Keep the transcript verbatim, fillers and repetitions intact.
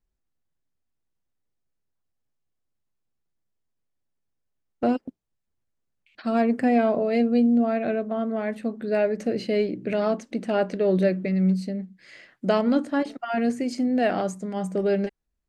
Aa, harika ya. O evin var, araban var. Çok güzel bir ta- şey, rahat bir tatil olacak benim için. Damlataş mağarası için de astım hastalarını